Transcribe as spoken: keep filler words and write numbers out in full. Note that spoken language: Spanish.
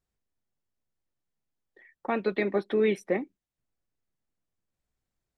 ¿Cuánto tiempo estuviste?